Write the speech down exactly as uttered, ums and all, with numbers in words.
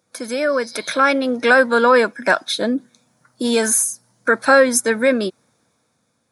To deal with declining global oil production, he has proposed the Rimini.